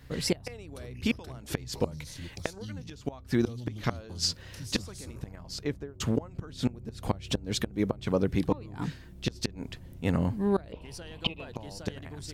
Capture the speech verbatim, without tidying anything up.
Yes. Anyway, people on Facebook, and we're going to just walk through those because, just like anything else, if there's one person with this question, there's going to be a bunch of other people oh, yeah. who just didn't, you know, right. get involved and ask.